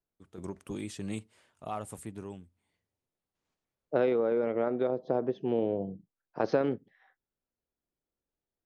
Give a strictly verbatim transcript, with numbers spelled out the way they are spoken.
تجربته ايه عشان ايه اعرف افيد رومي. ايوه ايوه، انا كان عندي واحد صاحبي اسمه حسن.